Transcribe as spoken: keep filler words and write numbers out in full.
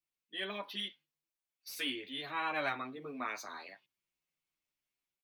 นี่รอบที่ สี่ ที่ ห้า นั่นแหละมั้งที่มึงมาสายอะ